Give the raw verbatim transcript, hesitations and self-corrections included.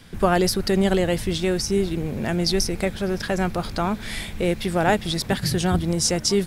Pour aller soutenir les réfugiés aussi, à mes yeux, c'est quelque chose de très important. Et puis voilà, et puis j'espère que ce genre d'initiative